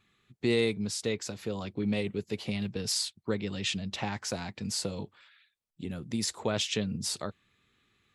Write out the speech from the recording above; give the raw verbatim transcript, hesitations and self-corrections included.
big mistakes I feel like we made with the Cannabis Regulation and Tax Act. And so, you know, these questions are